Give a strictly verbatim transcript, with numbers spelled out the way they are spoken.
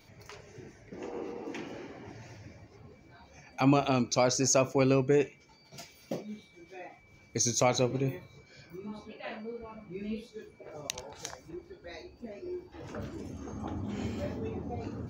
I'm gonna um toss this up for a little bit. Is the torch over there? Use the, oh, okay. Use the bag. You can't use the